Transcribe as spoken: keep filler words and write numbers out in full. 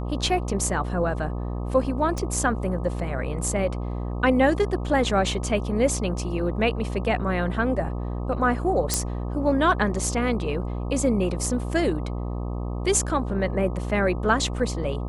He checked himself, however, for he wanted something of the fairy, and said, "I know that the pleasure I should take in listening to you would make me forget my own hunger, but my horse, who will not understand you, is in need of some food." This compliment made the fairy blush prettily,